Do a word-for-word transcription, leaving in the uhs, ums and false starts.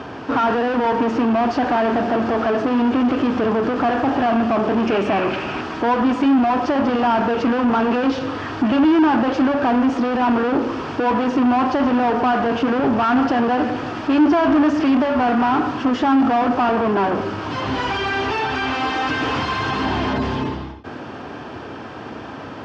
హాజరై ఓబీసీ మోర్చా కార్యకర్తలతో కలిసి ఇంటింటికి తిరుగుతూ కరపత్రాలను పంపిణీ చేశారు. ఓబీసీ మోర్చా జిల్లా అధ్యక్షులు మంగేష్, డివిజన్ అధ్యక్షులు కంది శ్రీరాములు, ఓబీసీ మోర్చా జిల్లా ఉపాధ్యక్షులు భానుచందర్, ఇన్ఛార్జీలు శ్రీధర్ వర్మ, సుశాంత్ గౌడ్ పాల్గొన్నారు.